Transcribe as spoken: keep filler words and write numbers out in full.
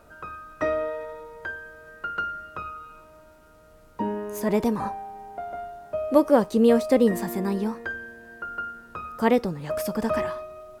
それでも僕は君を一人にさせないよ。彼との約束だから。